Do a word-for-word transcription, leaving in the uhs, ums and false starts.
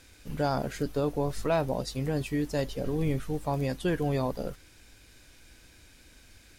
站是德国弗赖堡行政区在铁路运输方面最重要的